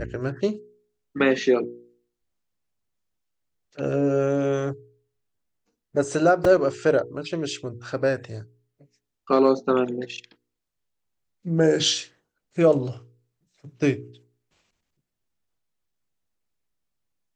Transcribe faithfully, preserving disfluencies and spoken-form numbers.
أكلمني. ماشي يلا. أه بس اللعب ده يبقى في فرق ماشي، مش منتخبات يعني. خلاص تمام ماشي. ماشي. يلا. حطيت.